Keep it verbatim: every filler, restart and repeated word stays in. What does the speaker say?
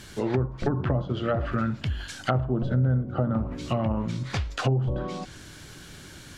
a word, word processor after and afterwards, and then kind of um, post